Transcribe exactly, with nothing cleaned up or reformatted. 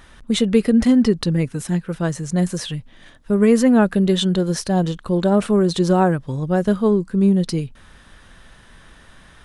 We should be contented to make the sacrifices necessary for raising our condition to the standard called out for as desirable by the whole community.